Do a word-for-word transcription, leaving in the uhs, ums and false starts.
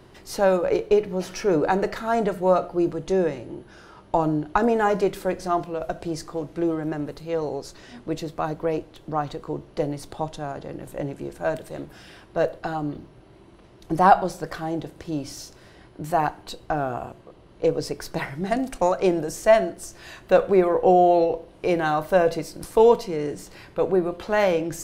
So it, it was true, and the kind of work we were doing on, I mean, I did, for example, a, a piece called Blue Remembered Hills, which is by a great writer called Dennis Potter. I don't know if any of you have heard of him, but um, that was the kind of piece that uh, it was experimental in the sense that we were all in our thirties and forties, but we were playing